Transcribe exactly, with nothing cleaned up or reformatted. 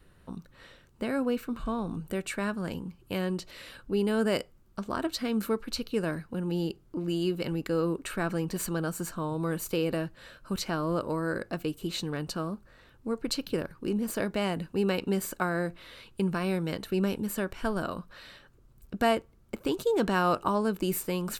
They're away from home. They're traveling. And we know that a lot of times we're particular when we leave and we go traveling to someone else's home or stay at a hotel or a vacation rental. We're particular. We miss our bed. We might miss our environment. We might miss our pillow. But thinking about all of these things